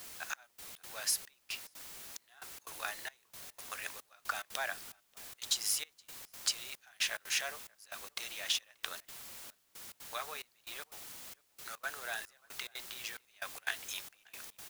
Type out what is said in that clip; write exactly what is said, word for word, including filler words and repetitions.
aha ruguuto rwa Speke na orwa Nile omu rurembo rwa Kampala. Ekizizi eki kiri aha nsharosharo za hoteri ya Sheraton. Waaba oyemeriireho nooba nooranzya hoteri endiijo eya Grand Imperial.